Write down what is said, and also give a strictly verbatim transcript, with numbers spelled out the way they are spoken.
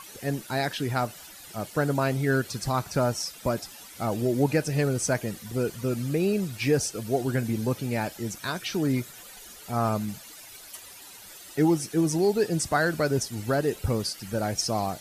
and I actually have a friend of mine here to talk to us, but uh, we'll, we'll get to him in a second. The, the main gist of what we're going to be looking at is actually, um, it was, it was a little bit inspired by this Reddit post that I saw,